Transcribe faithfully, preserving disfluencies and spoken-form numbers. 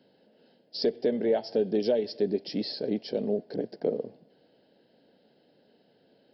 Septembrie asta deja este decis, aici nu cred că